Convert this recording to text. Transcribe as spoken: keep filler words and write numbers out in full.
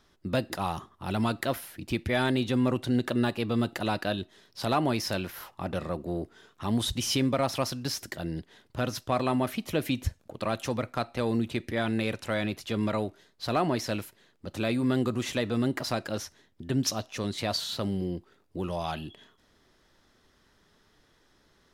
በቃ ዓለም አቀፍ ኢትዮጵያውያን የጀመሩትን ንቅናቄ በመቀላቀል ሰላማዊ ሰልፍ አደረጉ። ሐሙስ ዲሴምበር አስራ ስድስት ቀን ፐርዝ ፓርላማ ፊት ለፊት ቁጥራቸው በርካታ የሆኑ ኢትዮጵያውያንና ኤርትራውያን የተጀመረው ሰላማዊ ሰልፍ በተለያዩ መንገዶች ላይ በመንቀሳቀስ ድምጻቸውን ሲያሰሙ ውለዋል።